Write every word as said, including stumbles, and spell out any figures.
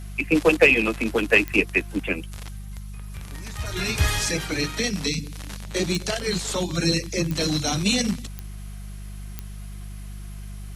y cincuenta y uno cincuenta y siete. Escuchen. Con esta ley se pretende evitar el sobreendeudamiento